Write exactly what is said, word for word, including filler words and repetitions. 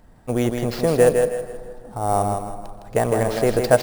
We've consumed it. Um, again, we're going to save the test